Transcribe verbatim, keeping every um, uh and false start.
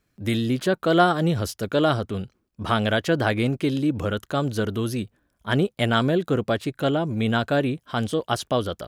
दिल्लीच्या कला आनी हस्तकला हातूंत, भांगराच्या धागेन केल्लीं भरतकाम जरदोझी, आनी एनामेल करपाची कला मीनाकारी हांचो आस्पाव जाता.